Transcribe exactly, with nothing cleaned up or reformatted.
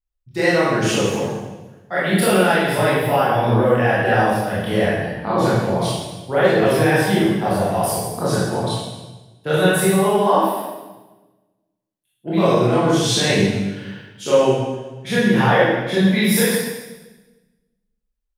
Dead under so far. All right, you took a ninety-five on the road at Dallas again. How is that possible? Right? I was going to ask you, how's that possible? How's that possible? Doesn't that seem a little off? Well, no, the number's the same. So, shouldn't be higher. Shouldn't be six.